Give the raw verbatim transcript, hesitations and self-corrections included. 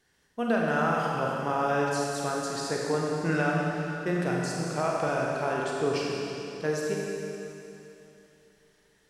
Und danach nochmals zwanzig Sekunden lang den ganzen Körper kalt duschen. Das ist die